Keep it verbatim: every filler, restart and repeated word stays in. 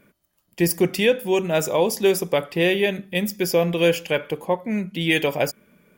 Diskutiert wurden als Auslöser Bakterien, insbesondere Streptokokken, die jedoch als